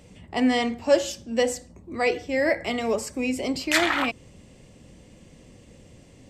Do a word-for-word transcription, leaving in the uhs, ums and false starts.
And then push this right here and it will squeeze into your hand.